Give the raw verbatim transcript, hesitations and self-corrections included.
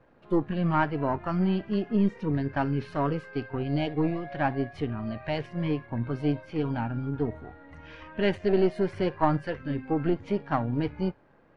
Tupli mladi vokalni i instrumentalni solisti koji neguju tradicionalne pesme i kompozicije u narodnom duhu. Predstavili su se koncertnoj publici kao umetnici